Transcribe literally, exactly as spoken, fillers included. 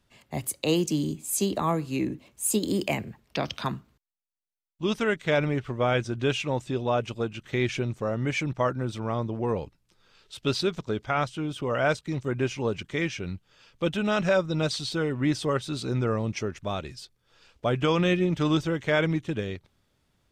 That's A D C R U C E M dot com. Luther Academy provides additional theological education for our mission partners around the world, specifically pastors who are asking for additional education but do not have the necessary resources in their own church bodies. By donating to Luther Academy today,